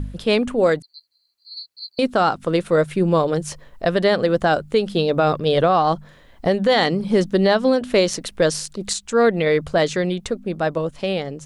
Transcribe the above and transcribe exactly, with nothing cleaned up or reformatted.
He came towards me thoughtfully for a few moments, evidently without thinking about me at all, and then his benevolent face expressed extraordinary pleasure, and he took me by both hands.